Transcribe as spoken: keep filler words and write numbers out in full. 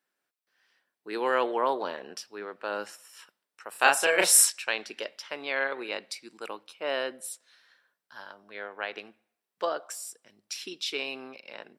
we were a whirlwind. We were both professors trying to get tenure. We had two little kids. Um, we were writing books and teaching and